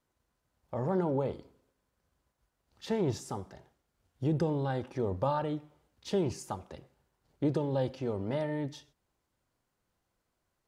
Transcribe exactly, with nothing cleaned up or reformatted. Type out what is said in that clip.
Run away. Change something. You don't like your body, change something. You don't like your marriage,